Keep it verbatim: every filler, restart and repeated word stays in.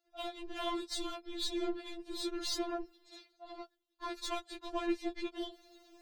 And now it's time to see a man to serve. I've talked to quite a few people.